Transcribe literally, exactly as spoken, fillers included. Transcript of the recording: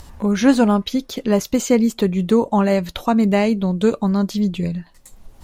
Aux Jeux olympiques, la spécialiste du dos enlève trois médailles dont deux en individuel.